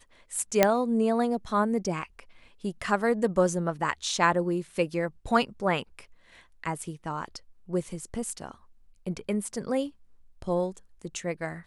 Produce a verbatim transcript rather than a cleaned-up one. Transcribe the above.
still kneeling upon the deck, he covered the bosom of that shadowy figure point-blank, as he thought, with his pistol, and instantly pulled the trigger.